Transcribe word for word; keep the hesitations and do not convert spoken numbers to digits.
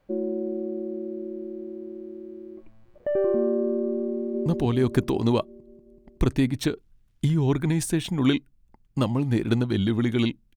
പോലെയൊക്കെ തോന്നുക. പ്രത്യേകിച്ച് ഈ ഓർഗനൈസേഷനുള്ളിൽ നമ്മൾ നേരിടുന്ന വെല്ലുവിളികളിൽ